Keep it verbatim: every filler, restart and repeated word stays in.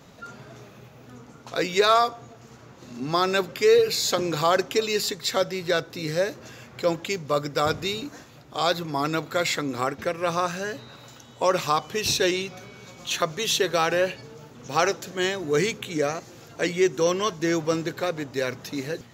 या मानव के संहार के लिए शिक्षा दी जाती है, क्योंकि बगदादी आज मानव का संहार कर रहा है और हाफिज सईद छब्बीस ग्यारह भारत में वही किया। ये दोनों देवबंद का विद्यार्थी है।